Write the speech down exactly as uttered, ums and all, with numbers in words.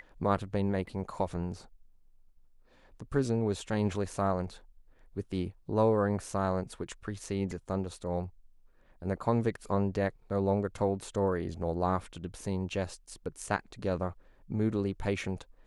might have been making coffins. The prison was strangely silent, with the lowering silence which precedes a thunderstorm, and the convicts on deck no longer told stories nor laughed at obscene jests, but sat together, moodily patient,